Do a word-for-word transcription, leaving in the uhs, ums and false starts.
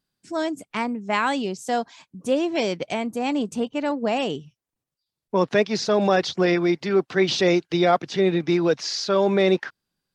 influence and value. So David and Danny, take it away. Well, thank you so much, Lee. We do appreciate the opportunity to be with so many